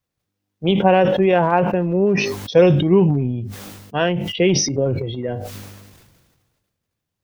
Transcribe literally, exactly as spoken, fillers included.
میپرد توی حرف موش. چرا دروغ میگی؟ من کی سیگار کشیدم؟